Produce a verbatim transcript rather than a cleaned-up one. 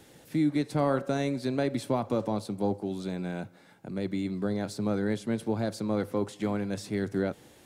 few guitar things and maybe swap up on some vocals and uh, maybe even bring out some other instruments. We'll have some other folks joining us here throughout